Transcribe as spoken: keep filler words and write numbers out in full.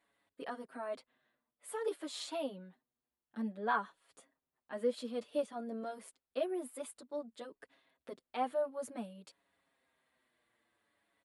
The other cried, "Sally, for shame!" and laughed as if she had hit on the most irresistible joke that ever was made.